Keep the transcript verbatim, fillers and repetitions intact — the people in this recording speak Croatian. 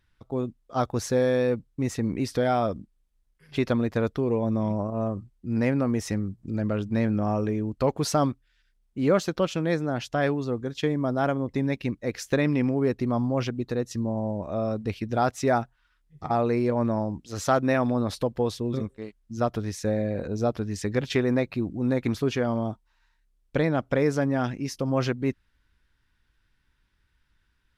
Ako, ako se, mislim, isto ja čitam literaturu, ono, dnevno, mislim, ne baš dnevno, ali u toku sam. I još se točno ne zna šta je uzrok grčevima. Naravno, u tim nekim ekstremnim uvjetima može biti, recimo, dehidracija, ali ono, za sad nemam ono sto posto uzroke, zato ti se, zato ti se grči, ili neki, u nekim slučajevima prenaprezanja isto može biti.